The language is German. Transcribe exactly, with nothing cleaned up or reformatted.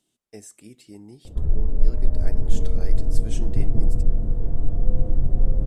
Es geht hier nicht um irgendeinen Streit zwischen den Institutionen.